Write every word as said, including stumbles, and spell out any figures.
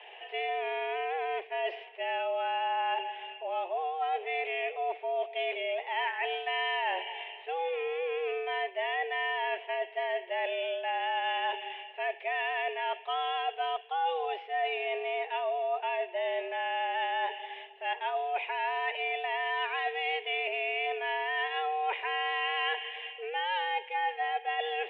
فاستوى وهو بالأفق الأعلى ثم دنا فتدلى فكان قاب قوسين أو أدنى فأوحى إلى عبده ما أوحى ما كذب